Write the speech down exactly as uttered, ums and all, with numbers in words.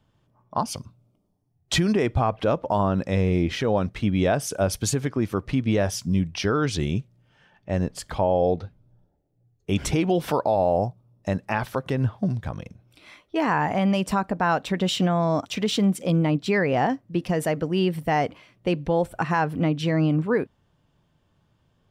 Awesome. Toon Day popped up on a show on P B S, uh, specifically for P B S New Jersey, and it's called A Table for All, an African Homecoming. Yeah, and they talk about traditional traditions in Nigeria because I believe that they both have Nigerian roots.